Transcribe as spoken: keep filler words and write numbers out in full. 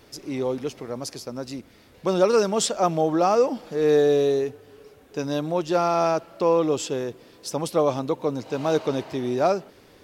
Y hoy los programas que están allí. Bueno, ya lo tenemos amoblado, eh, tenemos ya todos los, eh, estamos trabajando con el tema de conectividad.